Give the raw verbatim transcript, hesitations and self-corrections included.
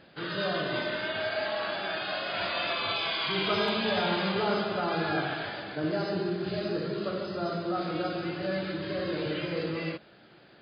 Giustamente annullata dagli altri dirigenti, tutta questa annullata dagli altri dirigenti perché